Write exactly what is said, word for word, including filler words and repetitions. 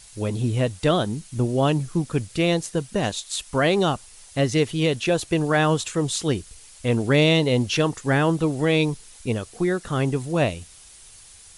When he had done, the one who could dance the best sprang up as if he had just been roused from sleep, and ran and jumped round the ring in a queer kind of way.